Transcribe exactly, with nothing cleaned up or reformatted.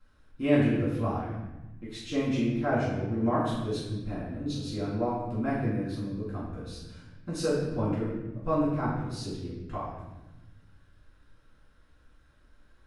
He entered the flyer, exchanging casual remarks with his companions as he unlocked the mechanism of the compass and set the pointer upon the capital city of Tarth.